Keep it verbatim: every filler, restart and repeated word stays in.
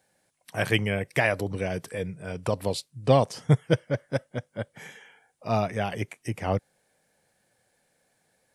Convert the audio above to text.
Hij ging uh, keihard onderuit en uh, dat was dat. uh, ja, ik, ik hou...